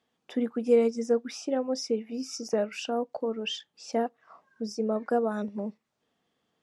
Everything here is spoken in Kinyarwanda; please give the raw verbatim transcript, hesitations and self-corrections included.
Turi kugerageza gushyiramo serivisi zarushaho koroshya ubuzima bw'abantu.